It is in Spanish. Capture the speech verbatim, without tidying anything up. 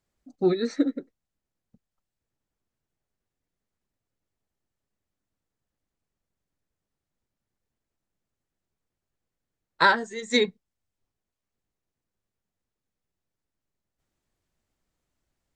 Full. Ah, sí, sí.